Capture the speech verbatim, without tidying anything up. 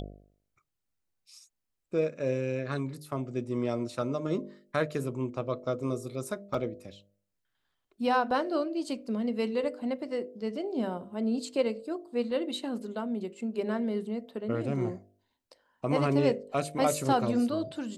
İşte e, hani lütfen bu dediğimi yanlış anlamayın. Herkese bunu tabaklardan hazırlasak para biter. Ya ben de onu diyecektim. Hani velilere kanepe de- dedin ya. Hani hiç gerek yok. Velilere bir şey hazırlanmayacak. Çünkü genel mezuniyet töreni Öyle ya mi? bu. Ama Evet, hani evet. aç mı Hani aç mı stadyumda kalsın? otur